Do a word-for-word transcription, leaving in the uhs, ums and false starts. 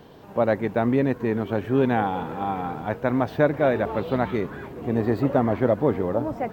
para que también este, nos ayuden a, a, a estar más cerca de las personas que, que necesitan mayor apoyo, ¿verdad?